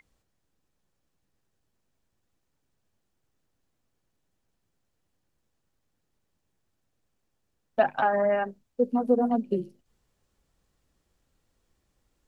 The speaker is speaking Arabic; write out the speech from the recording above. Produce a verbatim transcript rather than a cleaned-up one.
لا، آه، وجهة نظر انا كبير.